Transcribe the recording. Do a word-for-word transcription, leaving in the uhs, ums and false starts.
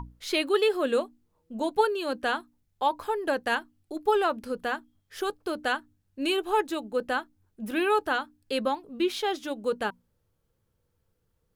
সেগুলি হল গোপনীয়তা, অখণ্ডতা, উপলব্ধতা, সত্যতা, নির্ভরযোগ্যতা, দৃঢ়তা এবং বিশ্বাসযোগ্যতা।